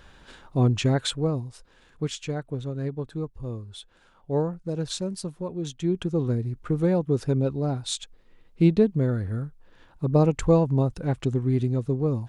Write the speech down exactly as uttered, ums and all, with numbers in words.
on Jack's wealth, which Jack was unable to oppose, or that a sense of what was due to the lady prevailed with him at last. He did marry her, about a twelvemonth after the reading of the will.